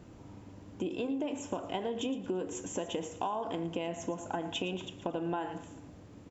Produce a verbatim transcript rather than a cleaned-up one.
The index for energy goods such as oil and gas was unchanged for the month.